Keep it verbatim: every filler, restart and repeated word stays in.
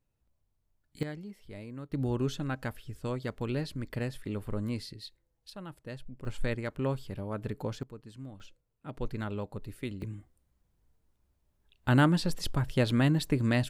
Η αλήθεια είναι ότι μπορούσα να καυχηθώ για πολλές μικρές φιλοφρονήσεις, σαν αυτές που προσφέρει απλόχερα ο αντρικός υποτισμός από την αλόκοτη φίλη μου. Ανάμεσα στις παθιασμένες στιγμές